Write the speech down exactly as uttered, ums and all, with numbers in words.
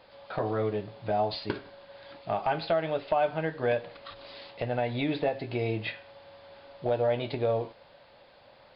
corroded valve seat. Uh, I'm starting with five hundred grit, and then I use that to gauge whether I need to go